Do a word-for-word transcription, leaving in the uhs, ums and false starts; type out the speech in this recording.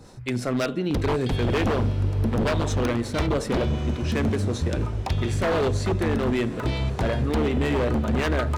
En San Martín y tres de febrero nos vamos organizando hacia la Constituyente Social. El sábado siete de noviembre a las nueve y media de la mañana